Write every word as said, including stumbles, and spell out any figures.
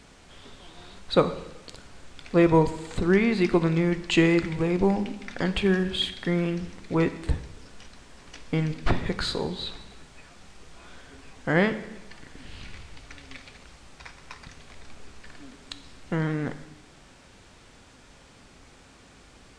So, label three is equal to new J label, enter screen width in pixels. Alright? And